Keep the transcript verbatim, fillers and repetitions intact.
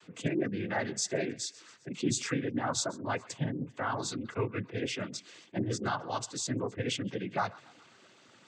the King of the United States. I think he's treated now something like ten thousand COVID patients and has not lost a single patient that he got